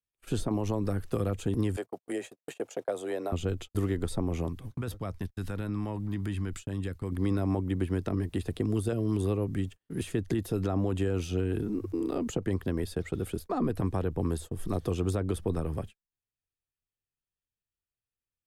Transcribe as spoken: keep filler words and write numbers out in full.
Przy samorządach to raczej nie wykupuje się, to się przekazuje na rzecz drugiego samorządu. Bezpłatnie ten teren moglibyśmy przejąć jako gmina, moglibyśmy tam jakieś takie muzeum zrobić, świetlice dla młodzieży, no przepiękne miejsce przede wszystkim. Mamy tam parę pomysłów na to, żeby zagospodarować.